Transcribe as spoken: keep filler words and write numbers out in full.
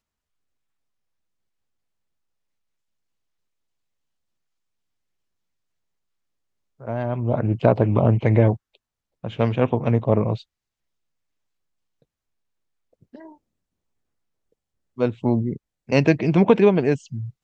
آه يا عم بقى، دي بتاعتك بقى، انت جاوب. عشان مش عارف في انهي قارة اصلا. بلفوجي. يعني انت انت ممكن تجيبها من الاسم.